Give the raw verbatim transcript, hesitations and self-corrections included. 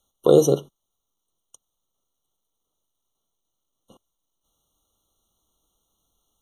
Puede ser.